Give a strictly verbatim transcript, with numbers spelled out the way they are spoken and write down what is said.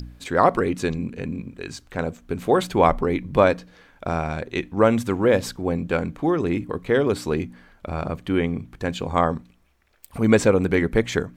industry operates and, and has kind of been forced to operate, but uh, it runs the risk when done poorly or carelessly uh, of doing potential harm. We miss out on the bigger picture.